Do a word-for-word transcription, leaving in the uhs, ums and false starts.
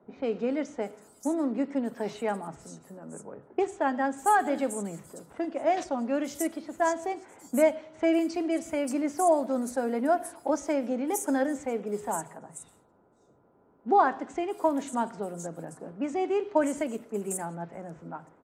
bir şey gelirse bunun yükünü taşıyamazsın bütün ömür boyu. Biz senden sadece bunu istiyoruz. Çünkü en son görüştüğü kişi sensin ve Sevinç'in bir sevgilisi olduğunu söyleniyor. O sevgiliyle Pınar'ın sevgilisi arkadaş. Bu artık seni konuşmak zorunda bırakıyor. Bize değil, polise git, bildiğini anlat en azından.